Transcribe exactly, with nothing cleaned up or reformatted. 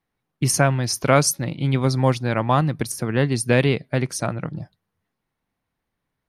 И самые страстные и невозможные романы представлялись Дарье Александровне.